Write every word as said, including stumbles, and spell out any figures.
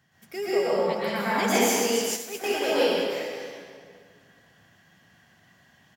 Google and come this week's Freaky Week.